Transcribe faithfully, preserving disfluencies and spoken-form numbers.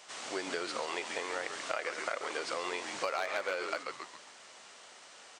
Windows only thing, right? I guess I'm not Windows only, but I have a, a